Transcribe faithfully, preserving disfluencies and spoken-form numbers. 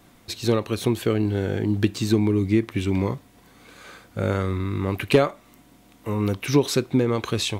Parce qu'ils ont l'impression de faire une, une bêtise homologuée, plus ou moins. Euh, en tout cas, on a toujours cette même impression.